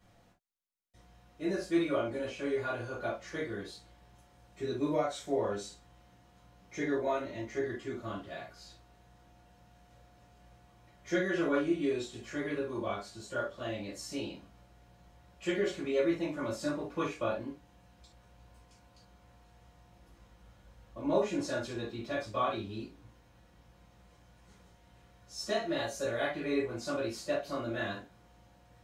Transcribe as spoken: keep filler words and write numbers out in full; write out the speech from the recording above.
In this video, I'm going to show you how to hook up triggers to the BlueBox four's trigger one and trigger two contacts. Triggers are what you use to trigger the BlueBox to start playing its scene. Triggers can be everything from a simple push button, a motion sensor that detects body heat, step mats that are activated when somebody steps on the mat,